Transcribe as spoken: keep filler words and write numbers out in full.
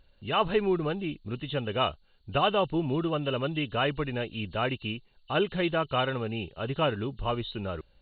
యాభై మూడు మంది మృతి చెందగా, దాదాపు మూడు వందల మంది గాయపడిన ఈ దాడికి అల్ ఖైదా కారణమని అధికారులు భావిస్తున్నారు.